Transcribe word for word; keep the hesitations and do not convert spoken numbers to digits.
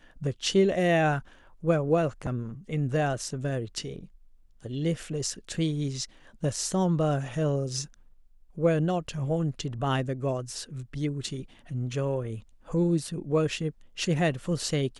The chill air were welcome in their severity. The leafless trees, the sombre hills, were not haunted by the gods of beauty and joy, whose worship she had forsaken